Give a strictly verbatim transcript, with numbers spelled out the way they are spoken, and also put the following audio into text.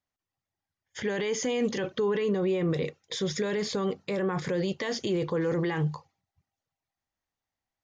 Florece entre octubre y noviembre, sus flores son hermafroditas y de color blanco.